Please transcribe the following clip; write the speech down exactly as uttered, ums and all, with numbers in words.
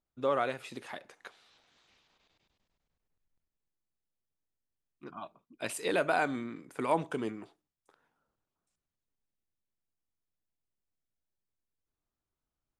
دور عليها في شريك حياتك. اه اسئله بقى م- في العمق منه.